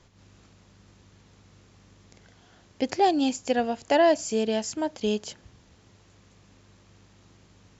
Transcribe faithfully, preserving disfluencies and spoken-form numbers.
петля нестерова вторая серия смотреть